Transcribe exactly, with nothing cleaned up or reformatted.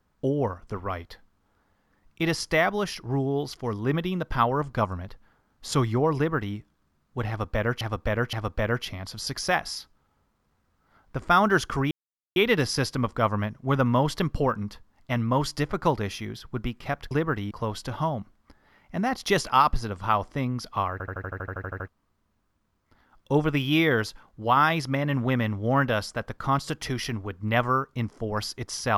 or the right. It established rules for limiting the power of government so your liberty would have a better have a better have a better chance of success. The founders created a system of government where the most important and most difficult issues would be kept liberty close to home. And that's just opposite of how things are. Over the years, wise men and women warned us that the Constitution would never enforce itself.